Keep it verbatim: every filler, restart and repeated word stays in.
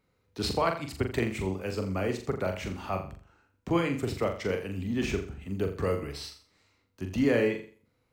Despite its potential as a maize production hub, poor infrastructure and leadership hinder progress. The D A